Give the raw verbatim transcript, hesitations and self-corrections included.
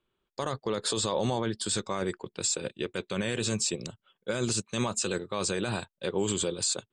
Paraku läks osa omavalitsuse kaevikutesse ja betoneeris end sinna, öeldes, et nemad sellega kaasa ei lähe ega usu sellesse.